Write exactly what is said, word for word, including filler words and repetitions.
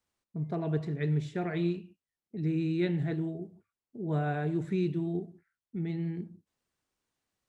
من طلبة العلم الشرعي لينهلوا ويفيدوا من